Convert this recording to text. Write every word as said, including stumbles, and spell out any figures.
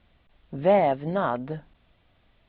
vävnad,